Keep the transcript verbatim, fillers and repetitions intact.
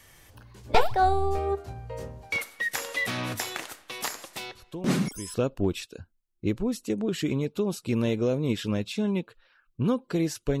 Let's go! В Томск пришла почта. И пусть я больше и не томский наиглавнейший начальник, но корреспондент